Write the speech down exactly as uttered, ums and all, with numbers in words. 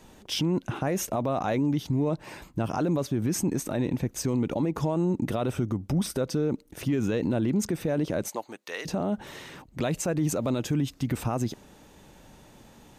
Heißt aber eigentlich nur, nach allem, was wir wissen, ist eine Infektion mit Omikron gerade für Geboosterte viel seltener lebensgefährlich als noch mit Delta. Gleichzeitig ist aber natürlich die Gefahr, sich